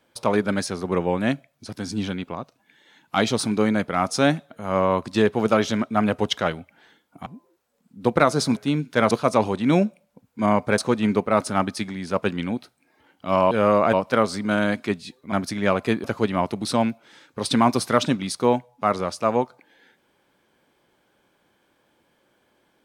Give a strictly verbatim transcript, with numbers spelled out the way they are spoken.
Stal jeden mesiac dobrovoľne za ten znížený plat. A išiel som do inej práce, kde povedali, že na mňa počkajú. Do práce som tým teraz dochádzal hodinu, preschodím do práce na bicykli za päť minút. Aj teraz v zime, keď na bicykli, ale keď tak chodím autobusom. Proste mám to strašne blízko, pár zástavok.